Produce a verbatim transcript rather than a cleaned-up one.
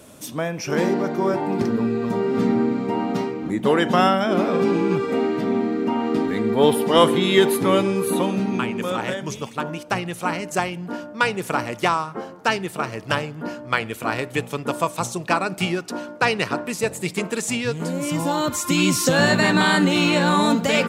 Mein Schrebergarten genommen mit Tulipan. Wegen was brauch ich jetzt nur einen Sommer? Meine Freiheit muss noch lang nicht deine Freiheit sein. Meine Freiheit ja, deine Freiheit nein. Meine Freiheit wird von der Verfassung garantiert. Deine hat bis jetzt nicht interessiert. Es hat dieselbe Manier und